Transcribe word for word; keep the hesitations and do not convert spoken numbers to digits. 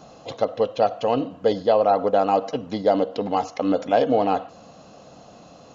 ከብቶቻቸውን በያወራ ጎዳናው ጥግ ያመጡ ማስቀመጥ ላይ መሆናቸው